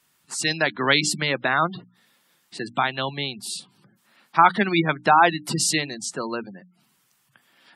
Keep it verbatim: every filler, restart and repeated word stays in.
sin that grace may abound? He says, by no means. How can we have died to sin and still live in it?